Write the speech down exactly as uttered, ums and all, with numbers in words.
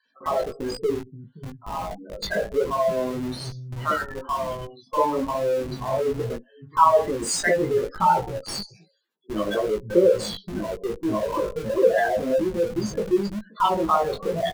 college um, checkpoint homes, permanent homes, foreign homes, all these different colleges segregated projects. You know, that was a push. You know, if, you know, if they could have, you know, these, these housing projects could have.